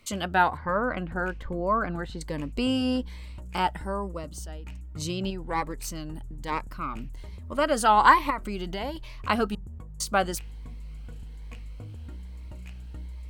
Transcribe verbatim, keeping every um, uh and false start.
about her and her tour and where she's going to be at her website, jeannie robertson dot com. Well, that is all I have for you today. I hope you by this